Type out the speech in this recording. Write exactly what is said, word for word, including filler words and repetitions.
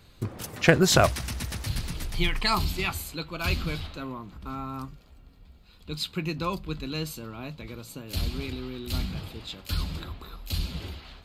Check this out. Here it comes. Yes, look what I equipped, everyone. Uh, looks pretty dope with the laser, right? I gotta say, I really, really like that feature.